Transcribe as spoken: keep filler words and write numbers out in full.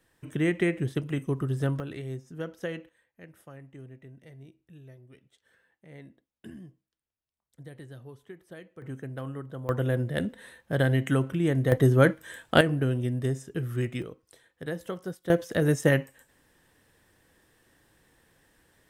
To create it, you simply go to Resemble A's website and fine tune it in any language. And that is a hosted site, but you can download the model and then run it locally, and that is what I'm doing in this video. The rest of the steps, as I said,